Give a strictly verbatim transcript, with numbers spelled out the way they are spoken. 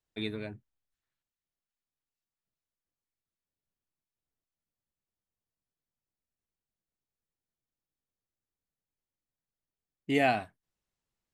gitu kan. Iya,